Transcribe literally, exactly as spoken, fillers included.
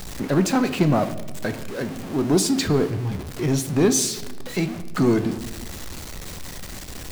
every time it came up, I, I would listen to it and I'm like, is this a good